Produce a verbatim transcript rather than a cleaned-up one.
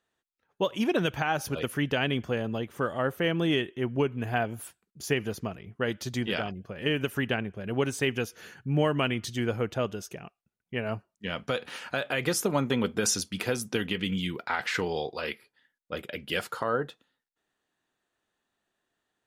Well, even in the past with like, the free dining plan, like for our family, it, it wouldn't have saved us money, right? To do the yeah. dining plan, the free dining plan. It would have saved us more money to do the hotel discount, you know? Yeah. But I, I guess the one thing with this is because they're giving you actual, like, like a gift card,